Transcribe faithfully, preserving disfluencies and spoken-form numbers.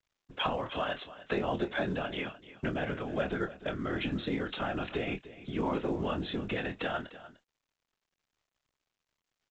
Power plants, they all depend on you. No matter the weather, emergency, or time of day, you're the ones who'll get it done.